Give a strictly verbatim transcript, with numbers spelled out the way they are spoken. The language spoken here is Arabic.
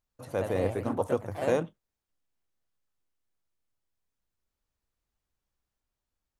في, في, في جنوب افريقيا، تخيل.